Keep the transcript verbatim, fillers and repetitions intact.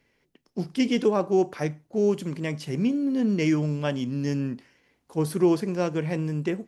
웃기기도 하고 밝고 좀 그냥 재밌는 내용만 있는 것으로 생각을 했는데